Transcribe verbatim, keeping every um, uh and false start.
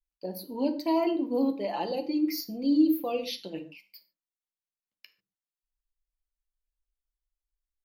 Das Urteil wurde allerdings nie vollstreckt.